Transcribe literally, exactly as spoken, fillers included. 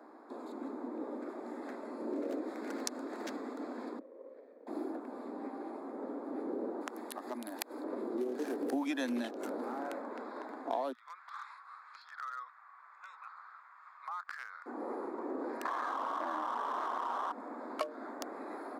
아깝네. 보기를 했네. 아, 이건 길어요. 마크.